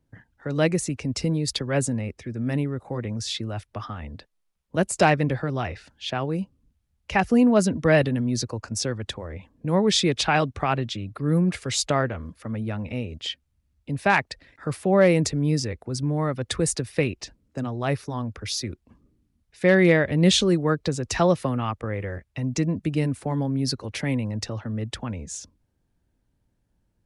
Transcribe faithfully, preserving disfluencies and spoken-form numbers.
Her legacy continues to resonate through the many recordings she left behind. Let's dive into her life, shall we? Kathleen wasn't bred in a musical conservatory, nor was she a child prodigy groomed for stardom from a young age. In fact, her foray into music was more of a twist of fate than a lifelong pursuit. Ferrier initially worked as a telephone operator and didn't begin formal musical training until her mid-twenties.